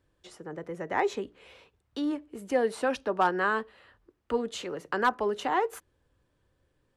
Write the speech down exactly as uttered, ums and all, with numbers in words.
над этой задачей и сделать все, чтобы она получилась. Она получается.